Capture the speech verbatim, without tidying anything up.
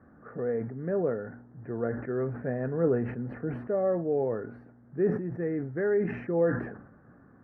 Craig Miller, Director of Fan Relations for Star Wars. This is a very short